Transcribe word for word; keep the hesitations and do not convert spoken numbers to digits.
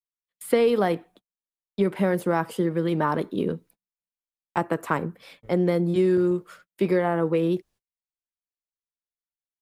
say like your parents were actually really mad at you at the time, and then you figured out a way